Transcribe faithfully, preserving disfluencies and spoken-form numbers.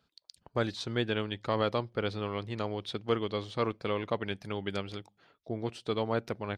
Valitsuse meedianõunik Ave Tampere sõnul on hinnamuutused võrgutasus arutelu all kabinetinõupidamisel, kuhu on kutsutud oma ettepanekud